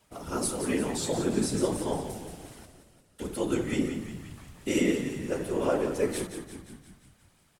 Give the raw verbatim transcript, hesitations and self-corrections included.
rassembler l'ensemble de ses enfants autour de lui. Et la Torah, le texte